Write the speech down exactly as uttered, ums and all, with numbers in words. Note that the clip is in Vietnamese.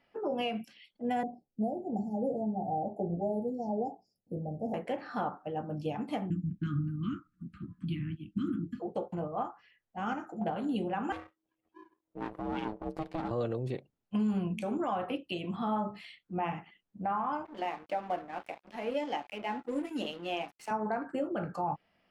Luôn em. Cho nên nếu như mà hai đứa em mà ở cùng quê với nhau á, thì mình có thể kết hợp, vậy là mình giảm thêm được một lần nữa, thủ tục và giảm bớt được thủ tục nữa. Đó, nó cũng đỡ nhiều lắm á. Tất cả hơn đúng không chị? Ừm, đúng rồi, tiết kiệm hơn, mà nó làm cho mình á cảm thấy á là cái đám cưới nó nhẹ nhàng, sau đám cưới mình còn